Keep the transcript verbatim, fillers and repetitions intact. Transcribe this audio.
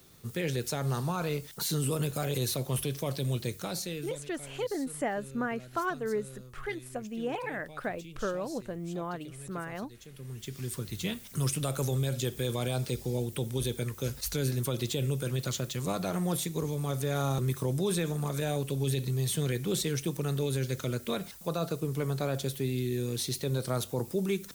Peșle, Țarna Mare, sunt zone care s-au construit foarte multe case. Mistress Hibben says, "My father is the prince of the air," cried Pearl with a naughty smile. Centrul municipiului Fălticeni. Nu știu dacă vom merge pe variante cu autobuze, pentru că străzile din Fălticeni nu permit așa ceva, dar în mod sigur vom avea microbuze, vom avea autobuze de dimensiuni reduse, eu știu până în douăzeci de călători, odată cu implementarea acestui sistem de transport public.